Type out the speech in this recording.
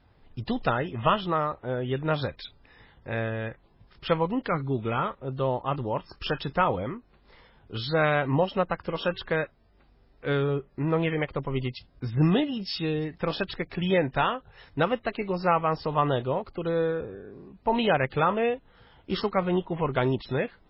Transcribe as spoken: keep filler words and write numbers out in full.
I tutaj ważna jedna rzecz. W przewodnikach Google'a do AdWords przeczytałem, że można tak troszeczkę, no nie wiem jak to powiedzieć, zmylić troszeczkę klienta, nawet takiego zaawansowanego, który pomija reklamy i szuka wyników organicznych,